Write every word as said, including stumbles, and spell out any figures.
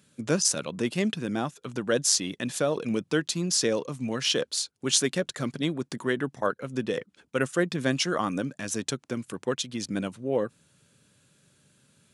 Thus settled, they came to the mouth of the Red Sea, and fell in with thirteen sail of more ships, which they kept company with the greater part of the day, but afraid to venture on them, as they took them for Portuguese men of war,